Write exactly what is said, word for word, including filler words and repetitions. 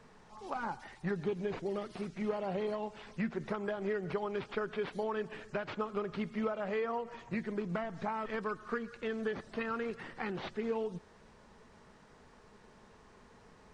Why? Your goodness will not keep you out of hell. You could come down here and join this church this morning. That's not going to keep you out of hell. You can be baptized every creek in this county and still